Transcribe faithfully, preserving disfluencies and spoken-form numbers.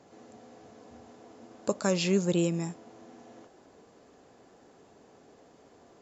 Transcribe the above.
покажи время